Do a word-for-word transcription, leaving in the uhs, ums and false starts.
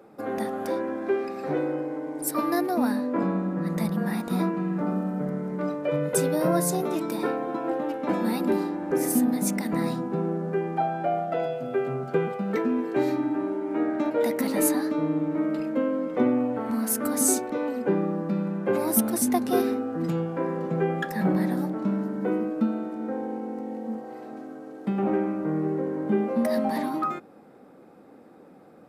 だってそんなのは当たり前で、自分を信じて前に進むしかない。だからさ、もう少しもう少しだけ頑張ろう。頑張ろう。